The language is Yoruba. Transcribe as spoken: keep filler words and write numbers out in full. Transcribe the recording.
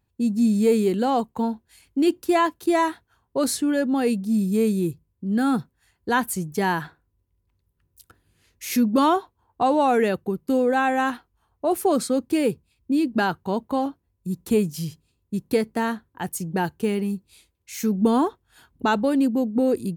igi ìyeyè lọ́ọ̀kan. Ní kíákíá ó súré mọ́ igi ìyeyè náà láti já a. Ṣùgbọ́n ọwọ́ rẹ̀ kò tó rárá. Ó fò sókè ní ìgbà àkọ́kọ́, ìkejì, ìkẹta àti ìgbà kẹrin. Ṣùgbọ́n pàbó ni gbogbo ìgbà